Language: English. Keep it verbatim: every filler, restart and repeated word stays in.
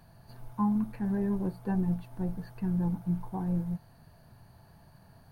His own career was damaged by the scandal inquiry.